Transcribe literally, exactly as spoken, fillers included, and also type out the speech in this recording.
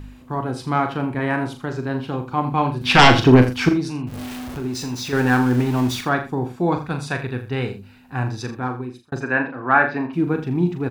Protest march on Guyana's presidential compound charged with treason. Police in Suriname remain on strike for a fourth consecutive day, and Zimbabwe's president arrives in Cuba to meet with